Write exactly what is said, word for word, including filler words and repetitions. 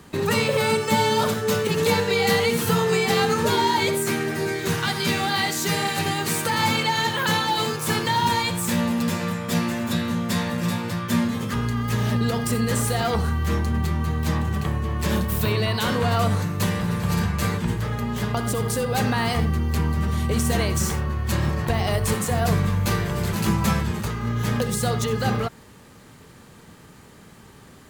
In the cell, feeling unwell. I talked to a man, he said it's better to tell who sold you the blood.